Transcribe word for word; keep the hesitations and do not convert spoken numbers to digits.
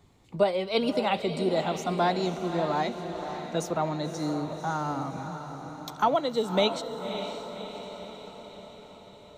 But if anything I could do to help somebody improve their life, that's what I want to do. Um, I want to just make